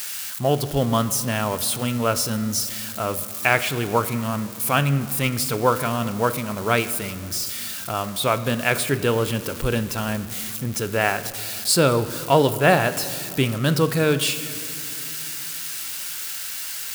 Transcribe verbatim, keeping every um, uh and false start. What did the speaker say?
Multiple months now of swing lessons, of actually working on, finding things to work on and working on the right things. Um, so I've been extra diligent to put in time into that. So all of that, being a mental coach,